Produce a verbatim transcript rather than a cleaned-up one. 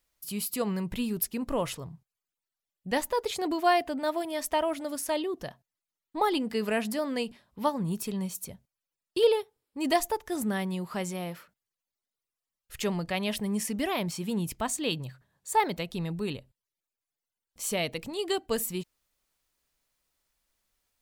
с темным приютским прошлым. Достаточно бывает одного неосторожного салюта, маленькой врожденной волнительности или недостатка знаний у хозяев. В чем мы, конечно, не собираемся винить последних, сами такими были. Вся эта книга посвящена